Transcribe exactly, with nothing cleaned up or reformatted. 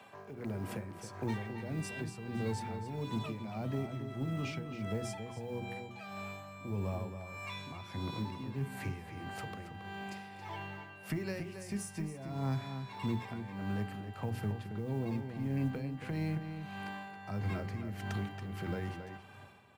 Irland-Fans und ein ganz besonderes Hallo, die gerade im wunderschönen West Cork Urlaub machen und ihre Ferien verbringen. Vielleicht sitzt ihr ja mit einem leckeren Coffee to go am Pier in Bantry. Alternativ trinkt ihr vielleicht